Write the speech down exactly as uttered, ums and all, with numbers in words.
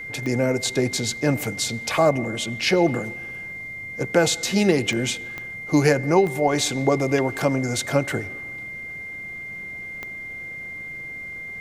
to the United States as infants and toddlers and children, at best teenagers, who had no voice in whether they were coming to this country.